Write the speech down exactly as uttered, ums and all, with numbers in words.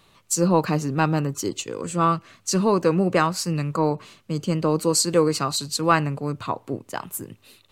之后开始慢慢的解决。我希望之后的目标是能够每天都做十六个小时之外能够跑步这样子。